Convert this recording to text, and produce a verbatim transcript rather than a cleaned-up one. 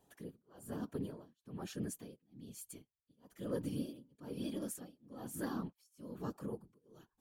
Открыв глаза, поняла, что машина стоит на месте. Я открыла дверь и не поверила своим глазам. Все вокруг было